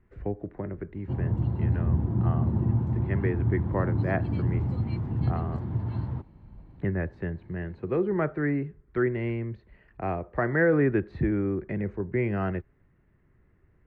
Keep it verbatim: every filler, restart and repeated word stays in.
focal point of a defense, you know. Um, Dikembe is a big part of that for me, um, in that sense, man. So those are my three three names, uh, primarily the two, and if we're being honest,